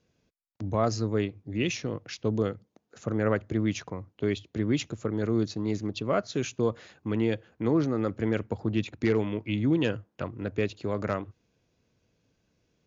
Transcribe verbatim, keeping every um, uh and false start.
базовой вещью, чтобы формировать привычку. То есть привычка формируется не из мотивации, что мне нужно, например, похудеть к первому июня там, на пять килограмм.